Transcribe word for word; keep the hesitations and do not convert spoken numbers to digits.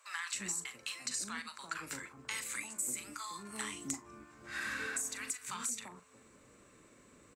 mattress and indescribable comfort every single night. Stearns and Foster.